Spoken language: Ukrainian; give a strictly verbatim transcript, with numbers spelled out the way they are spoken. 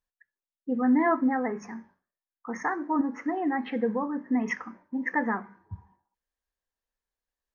І вони обнялися. Косак був міцний, наче дубовий пнисько. Він сказав: